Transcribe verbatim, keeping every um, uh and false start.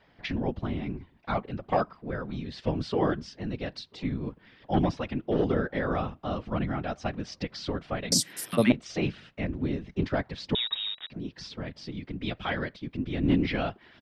action role-playing out in the park where we use foam swords, and they get to almost like an older era of running around outside with sticks sword fighting, but made safe and with interactive story techniques, right? So you can be a pirate, you can be a ninja,